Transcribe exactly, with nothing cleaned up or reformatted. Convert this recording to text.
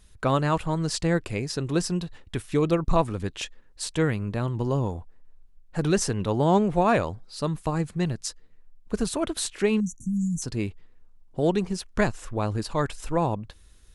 gone out on the staircase and listened to Fyodor Pavlovitch stirring down below. Had listened a long while, some five minutes, with a sort of strange curiosity, holding his breath while his heart throbbed,